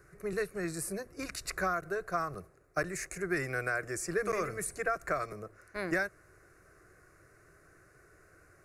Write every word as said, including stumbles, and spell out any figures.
Millet Meclisi'nin ilk çıkardığı kanun. Ali Şükrü Bey'in önergesiyle Veli Müskirat Kanunu. Hı. Yani